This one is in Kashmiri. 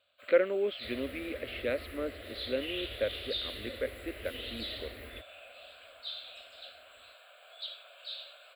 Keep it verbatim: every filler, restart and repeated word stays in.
کرن اوس جنوبی ایشیاہس منٛز اسلٲمی طرزِ عملہِ پٮ۪ٹھ تہِ تنقید کوٚرمُت۔